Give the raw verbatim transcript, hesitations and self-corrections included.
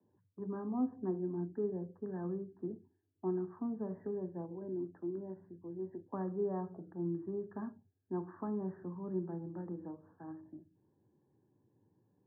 Jumamosi na Jumapili ya kila wiki, wanafunzi wa shule za bweni hutumia siku hizi kwa ajili ya kupumzika na kufanya shughuli mbalimbali za usafi.